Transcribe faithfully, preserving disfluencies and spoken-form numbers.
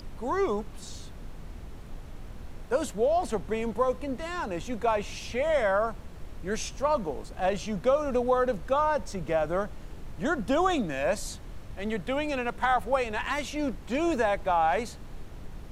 groups, those walls are being broken down as you guys share your struggles. As you go to the Word of God together, you're doing this, and you're doing it in a powerful way. And as you do that, guys,